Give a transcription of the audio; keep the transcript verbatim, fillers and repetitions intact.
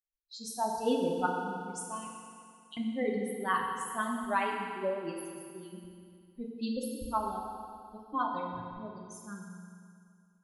She saw David walking at her side, and heard his laugh, sun bright and glorious as the youth, for Phoebus Apollo, the father of Holy Sun.